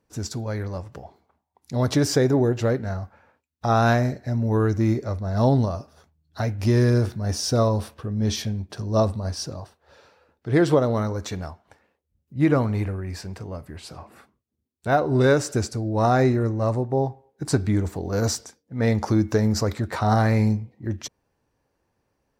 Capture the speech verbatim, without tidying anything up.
as to why you're lovable. I want you to say the words right now. I am worthy of my own love. I give myself permission to love myself. But here's what I want to let you know. You don't need a reason to love yourself. That list as to why you're lovable, it's a beautiful list. It may include things like you're kind, you're